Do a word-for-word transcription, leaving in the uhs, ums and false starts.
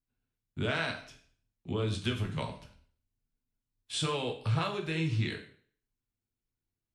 That was difficult. So how would they hear?